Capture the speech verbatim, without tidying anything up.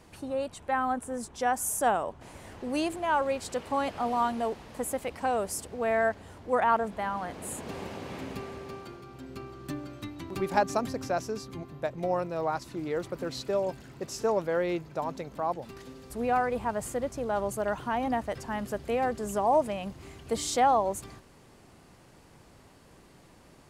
pH balances just so. We've now reached a point along the Pacific coast where we're out of balance. We've had some successes, more in the last few years, but there's still, it's still a very daunting problem. We already have acidity levels that are high enough at times that they are dissolving the shells